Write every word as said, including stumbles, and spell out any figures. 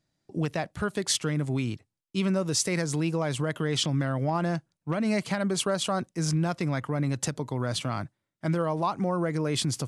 with that perfect strain of weed. Even though the state has legalized recreational marijuana, running a cannabis restaurant is nothing like running a typical restaurant, and there are a lot more regulations to